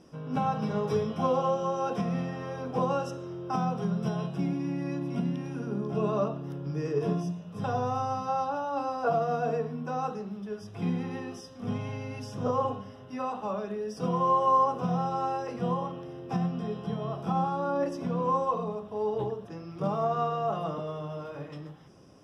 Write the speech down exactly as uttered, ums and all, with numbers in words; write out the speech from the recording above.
Not knowing what it was, I will not give you up this time. Darling, just kiss me slow. Your heart is all I own, and in your eyes you're holding mine.